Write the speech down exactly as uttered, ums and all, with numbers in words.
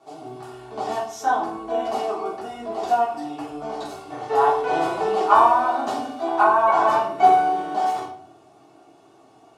That's something that would mean back to you. Like any arm I